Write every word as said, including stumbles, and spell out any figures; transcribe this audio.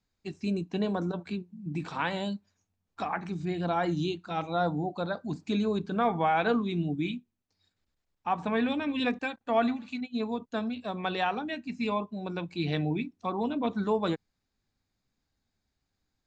ये सीन इतने मतलब कि दिखाए हैं, काट के फेंक रहा है, ये कर रहा है, वो कर रहा है, उसके लिए वो इतना वायरल हुई मूवी। आप समझ लो ना, मुझे लगता है टॉलीवुड की नहीं है वो, तमिल मलयालम या किसी और मतलब की है मूवी, और वो ना बहुत लो बजट।